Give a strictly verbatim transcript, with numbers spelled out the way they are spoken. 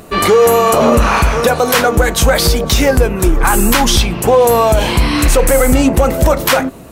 Good. Devil in a red dress, she killing me. I knew she would. So bury me one foot for